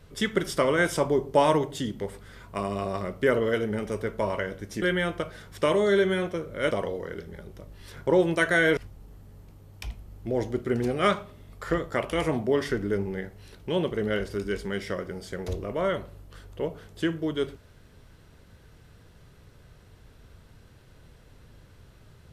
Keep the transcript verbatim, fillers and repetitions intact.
Тип представляет собой пару типов. Первый элемент этой пары – это тип элемента, второй элемент – это второго элемента. Ровно такая же может быть применена к кортежам большей длины. Ну, например, если здесь мы еще один символ добавим, то тип будет